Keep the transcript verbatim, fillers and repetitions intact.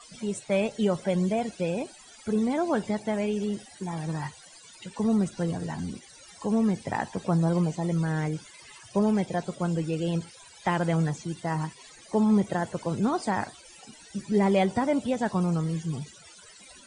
dijiste y ofenderte, primero volteate a ver y di, la verdad, yo cómo me estoy hablando, cómo me trato cuando algo me sale mal, cómo me trato cuando llegué tarde a una cita, cómo me trato con... No, o sea, la lealtad empieza con uno mismo.